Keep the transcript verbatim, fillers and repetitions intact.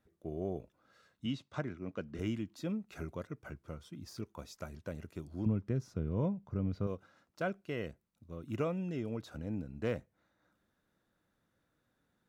고 이십팔 일 그러니까 내일쯤 결과를 발표할 수 있을 것이다. 일단 이렇게 운을 뗐어요. 그러면서 짧게 이런 내용을 전했는데